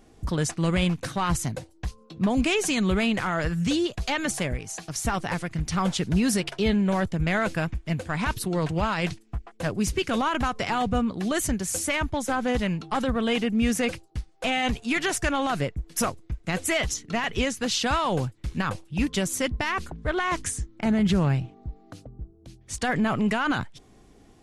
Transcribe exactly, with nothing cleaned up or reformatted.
vocalist Lorraine Klassen. Mongezi and Lorraine are the emissaries of South African township music in North America and perhaps worldwide. Uh, we speak a lot about the album, listen to samples of it and other related music, and you're just going to love it. So that's it. That is the show. Now, you just sit back, relax, and enjoy. Starting out in Ghana.